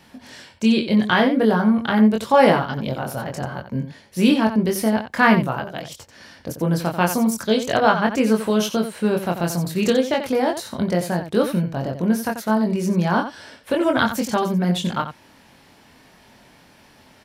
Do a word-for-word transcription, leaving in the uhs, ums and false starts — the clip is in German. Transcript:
die in allen Belangen einen Betreuer an ihrer Seite hatten. Sie hatten bisher kein Wahlrecht. Das Bundesverfassungsgericht aber hat diese Vorschrift für verfassungswidrig erklärt und deshalb dürfen bei der Bundestagswahl in diesem Jahr fünfundachtzigtausend Menschen ab.